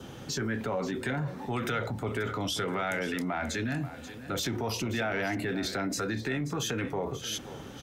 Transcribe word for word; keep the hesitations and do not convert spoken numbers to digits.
metodica, oltre a poter conservare l'immagine, la si può studiare anche a distanza di tempo, se ne può